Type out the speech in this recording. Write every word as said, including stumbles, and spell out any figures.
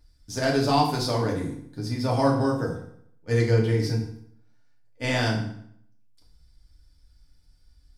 It's at his office already because he's a hard worker. Way to go, Jason. And